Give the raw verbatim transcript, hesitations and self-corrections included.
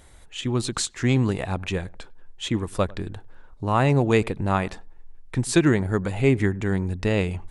She was extremely abject, she reflected, lying awake at night, considering her behavior during the day.